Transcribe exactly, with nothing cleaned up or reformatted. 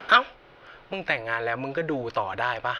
เอ้ามึงแต่งงานแล้วมึงก็ดูต่อได้ปะ